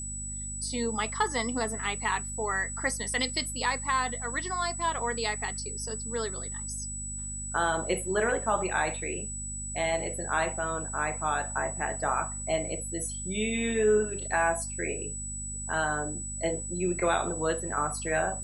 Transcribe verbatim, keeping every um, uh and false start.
to my cousin who has an iPad for Christmas, and it fits the iPad, original iPad or the iPad two, so it's really, really nice. Um, it's literally called the iTree, and it's an iPhone, iPod, iPad dock, and it's this huge ass tree. Um, and you would go out in the woods in Austria